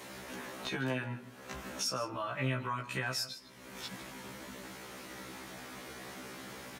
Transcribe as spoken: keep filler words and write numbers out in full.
tune in some uh, A M broadcast.